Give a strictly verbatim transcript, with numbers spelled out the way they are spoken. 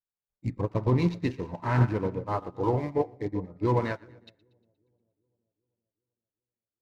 I protagonisti sono Angelo Donato Colombo ed una giovane attrice.